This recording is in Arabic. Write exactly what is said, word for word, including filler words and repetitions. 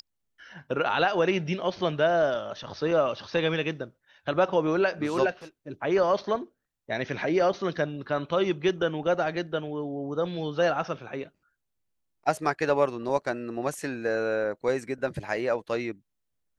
الر- علاء ولي الدين اصلا ده شخصيه شخصيه جميله جدا. خلي بالك هو بيقول لك بيقول لك في بالظبط. في الحقيقه اصلا، يعني في الحقيقه اصلا كان كان طيب جدا وجدع جدا و- و- ودمه زي العسل في الحقيقه. اسمع كده برضو ان هو كان ممثل آه، كويس جدا في الحقيقه وطيب.